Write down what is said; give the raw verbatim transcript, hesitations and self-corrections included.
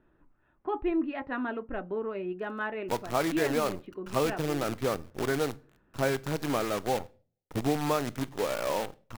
뭐 가을이 되면 가을 타는 남편, 올해는 가을 타지 말라고 부분만 입힐 거예요.